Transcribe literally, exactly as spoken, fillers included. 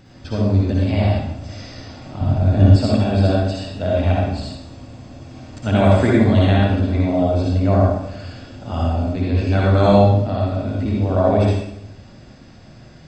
It's what we've been had. Uh, and sometimes that, that happens. I know it frequently happens to me while I was in the yard, uh, because you never know, uh, people are always